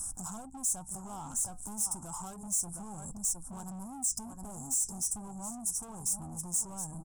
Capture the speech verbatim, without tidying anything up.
The hardness of the rock is to the hardness of wood what a man's deep bass is to a woman's voice when it is low.